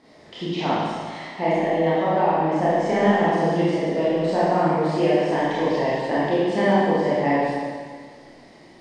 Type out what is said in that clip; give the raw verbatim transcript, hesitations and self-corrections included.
key chance. Հայաստանի նախագահ Արմեն Սարգսյանը հարցազրույց է տվել ռուսական Ռոսիա քսանչորս հայ հեռուստաընկերությանը, խոսել հայոց